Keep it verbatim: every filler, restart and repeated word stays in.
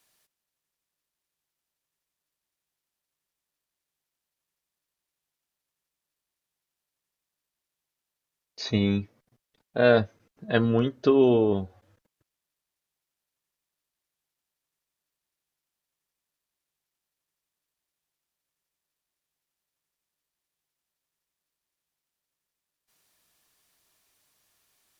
Sim. É, é muito.